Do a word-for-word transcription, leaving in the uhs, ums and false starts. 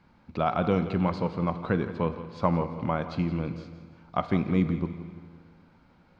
Like, I don't give myself enough credit for some of my achievements. I think maybe